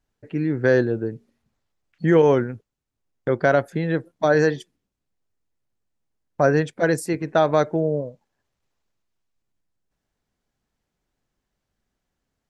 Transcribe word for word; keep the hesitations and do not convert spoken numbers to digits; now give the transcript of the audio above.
aquele velho, Dani. Que olho. Aí o cara finge, faz a gente, faz a gente parecer que tava com.